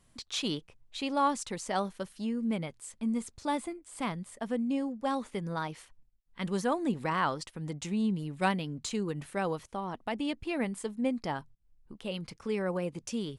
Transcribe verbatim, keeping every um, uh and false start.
cheek, she lost herself a few minutes in this pleasant sense of a new wealth in life, and was only roused from the dreamy running to and fro of thought by the appearance of Minta, who came to clear away the tea.